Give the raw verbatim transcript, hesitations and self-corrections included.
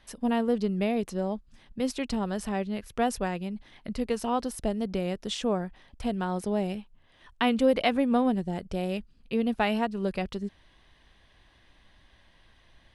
When I lived in Marysville, Mister Thomas hired an express wagon and took us all to spend the day at the shore, ten miles away. I enjoyed every moment of that day, even if I had to look after the